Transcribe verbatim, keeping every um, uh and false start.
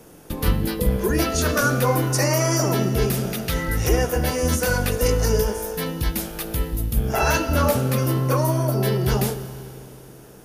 Preacher man, don't tell me heaven is under the earth. I know you don't.